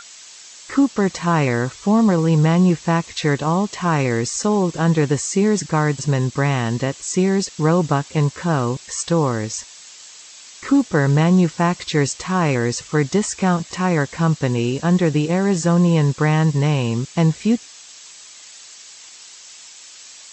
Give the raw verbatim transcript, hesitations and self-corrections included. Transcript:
Cooper Tire formerly manufactured all tires sold under the Sears Guardsman brand at Sears, Roebuck and Co. stores. Cooper manufactures tires for Discount Tire Company under the Arizonian brand name, and Future